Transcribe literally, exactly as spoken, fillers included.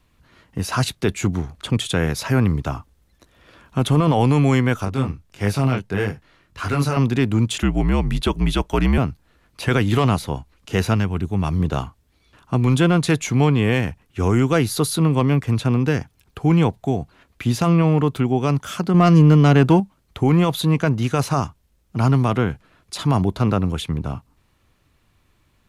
사십 대 주부 청취자의 사연입니다. 저는 어느 모임에 가든 계산할 때 다른 사람들이 눈치를 보며 미적미적거리면 제가 일어나서 계산해버리고 맙니다. 문제는 제 주머니에 여유가 있어 쓰는 거면 괜찮은데 돈이 없고 비상용으로 들고 간 카드만 있는 날에도 돈이 없으니까 네가 사 라는 말을 차마 못한다는 것입니다.